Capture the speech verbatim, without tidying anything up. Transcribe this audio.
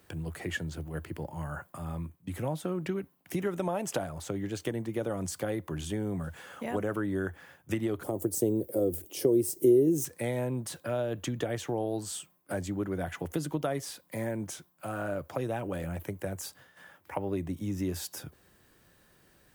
and locations of where people are. Um, you can also do it theater of the mind style. So you're just getting together on Skype or Zoom or yeah. whatever your video conferencing of choice is, and uh, do dice rolls as you would with actual physical dice, and uh, play that way. And I think that's probably the easiest